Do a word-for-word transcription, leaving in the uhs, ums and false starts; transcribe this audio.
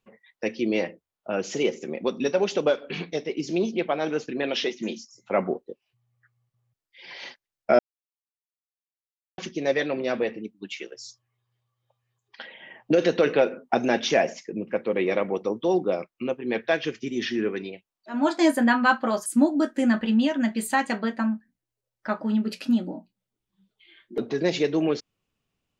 такими э, средствами. Вот для того, чтобы это изменить, мне понадобилось примерно шесть месяцев работы. Э, наверное, у меня бы это не получилось. Но это только одна часть, над которой я работал долго. Например, также в дирижировании. А можно я задам вопрос? Смог бы ты, например, написать об этом какую-нибудь книгу? Ты знаешь, я думаю,